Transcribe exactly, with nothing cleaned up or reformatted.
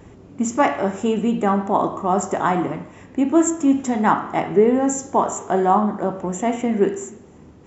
despite a heavy downpour across the island people still turned up at various spots along the procession routes